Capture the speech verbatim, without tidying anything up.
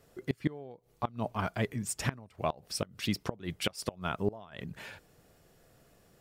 if you're, I'm not, I, it's ten or twelve, so she's probably just on that line.